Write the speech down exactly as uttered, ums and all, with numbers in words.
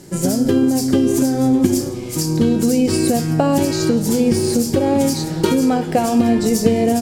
Usando uma canção, tudo isso é paz, tudo isso traz uma calma de verão.